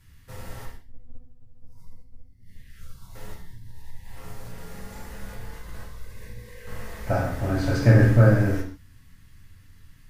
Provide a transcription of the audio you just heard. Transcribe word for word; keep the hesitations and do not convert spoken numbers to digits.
Claro, por eso es que después